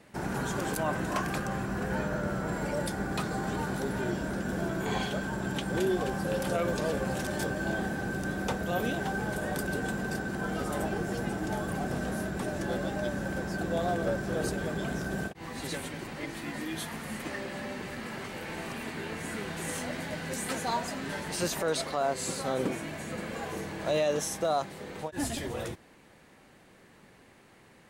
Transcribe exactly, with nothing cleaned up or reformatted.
This is awesome. This is first class, son. Oh yeah, this is the point.